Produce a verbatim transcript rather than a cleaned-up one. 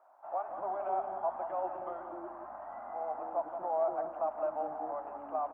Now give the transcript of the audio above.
Once the winner of the Golden Boot for the top scorer at club level for his club.